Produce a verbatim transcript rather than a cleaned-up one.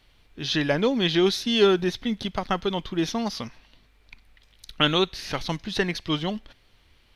J'ai l'anneau, mais j'ai aussi euh, des splints qui partent un peu dans tous les sens. Un autre, ça ressemble plus à une explosion.